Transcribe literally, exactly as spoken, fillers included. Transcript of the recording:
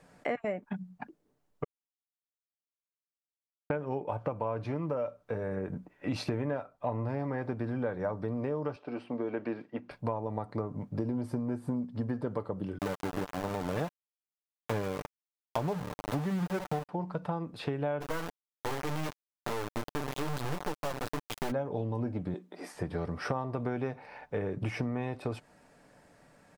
Evet. Ben o hatta bağcığın da e, işlevini anlayamayabilirler. Ya beni neye uğraştırıyorsun böyle bir ip bağlamakla, deli misin nesin gibi de bakabilirler bir yandan olaya. E, Ama bugün bize konfor katan şeylerden kendini e, götürebileceğimiz mutlaka başka bir şeyler olmalı gibi hissediyorum. Şu anda böyle e, düşünmeye çalışıyorum.